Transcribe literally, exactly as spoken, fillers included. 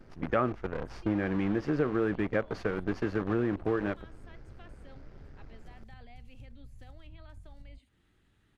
to be done for this. You know what I mean? This is a really big episode. This is a really important episode.